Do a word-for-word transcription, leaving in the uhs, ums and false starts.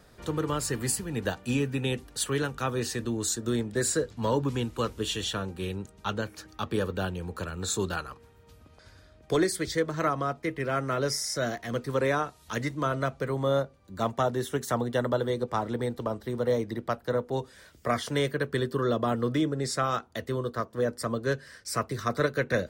October මාසයේ විසි වෙනිදා ඊයේ දිනේත් ශ්‍රී ලංකාවේ සිදු වූ සිදුවීම් දෙස මව්බිමින් පුවත් විශේෂාංගයෙන් අදත් අපි අවධානය යොමු කරන්න සූදානම්. පොලිස් විශේෂ අමාත්‍ය ටිරාන් නලස් ඇමතිවරයා අජිත් මාන්නප්පෙරුම ගම්පහ දිස්ත්‍රික් සමග ජන බලවේග පාර්ලිමේන්තු මන්ත්‍රීවරයා ඉදිරිපත් කරපු ප්‍රශ්නයකට පිළිතුරු ලබා නොදීම නිසා ඇතිවුණු තත්වයක් සමග සති හතරකට